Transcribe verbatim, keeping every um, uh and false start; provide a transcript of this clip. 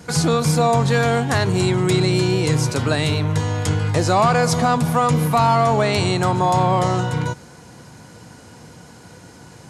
Soldier, and he really is to blame. His orders come from far away no more.